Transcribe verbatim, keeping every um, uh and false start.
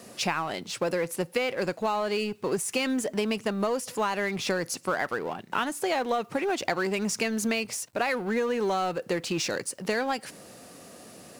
challenge, whether it's the fit or the quality. But with Skims, they make the most flattering shirts for everyone. Honestly, I love pretty much everything Skims makes, but I really love their t-shirts. They're like